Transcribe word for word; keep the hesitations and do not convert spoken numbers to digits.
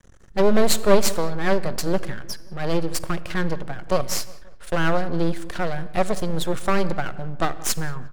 They were most graceful and elegant to look at. My lady was quite candid about this. Flower, leaf, colour, everything was refined about them but smell.